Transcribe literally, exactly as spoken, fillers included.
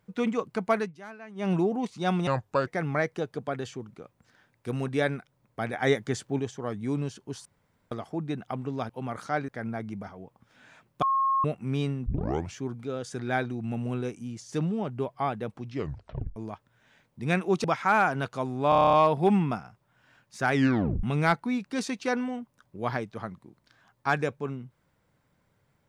tunjuk kepada jalan yang lurus yang menyampaikan mereka kepada syurga. Kemudian pada ayat ke sepuluh surah Yunus, Ustaz Salahuddin Abdullah Omar Khalid kan lagi bahawa mukmin dalam syurga selalu memulai semua doa dan pujian Allah dengan ucapan subhanakallahumma, saya mengakui kesucianmu wahai Tuhanku. Adapun